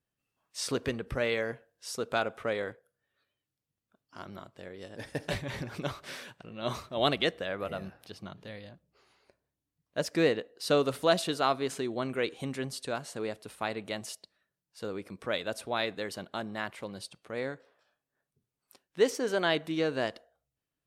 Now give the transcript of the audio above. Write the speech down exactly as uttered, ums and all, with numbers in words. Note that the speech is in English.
slip into prayer, slip out of prayer. I'm not there yet. I don't know. I don't know. I want to get there, but yeah. I'm just not there yet. That's good. So the flesh is obviously one great hindrance to us that we have to fight against so that we can pray. That's why there's an unnaturalness to prayer. This is an idea that